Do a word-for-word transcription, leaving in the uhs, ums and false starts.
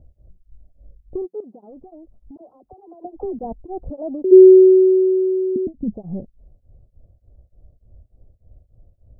କିନ୍ତୁ ଯାଉ ଯାଉ ମୁଁ ଆପଣମାନଙ୍କୁ ଜାତୀୟ ଖେଳ ବିଷୟରେ ଚାହେଁ।